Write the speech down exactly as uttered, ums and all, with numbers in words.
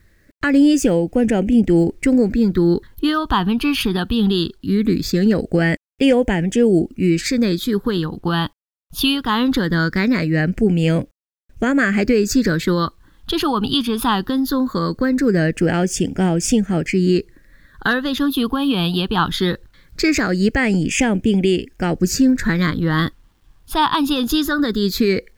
二零一九冠状病毒中共病毒约有 百分之十 的病例与旅行有关，另有 百分之五 与室内聚会有关，其余感染者的感染源不明。王马还对记者说，这是我们一直在跟踪和关注的主要警告信号之一。而卫生局官员也表示，至少一半以上病例搞不清传染源。在案件激增的地区，